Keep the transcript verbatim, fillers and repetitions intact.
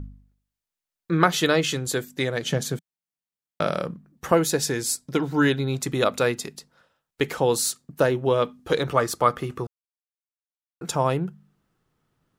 machinations of the N H S, of uh, processes that really need to be updated because they were put in place by people. Time